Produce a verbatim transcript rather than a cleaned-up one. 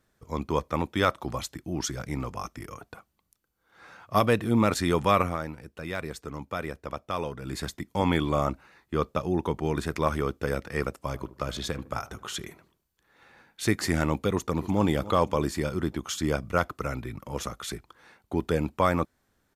on tuottanut jatkuvasti uusia innovaatioita. Abed ymmärsi jo varhain, että järjestön on pärjättävä taloudellisesti omillaan, jotta ulkopuoliset lahjoittajat eivät vaikuttaisi sen päätöksiin. Siksi hän on perustanut monia kaupallisia yrityksiä Bragg-brändin osaksi, kuten painot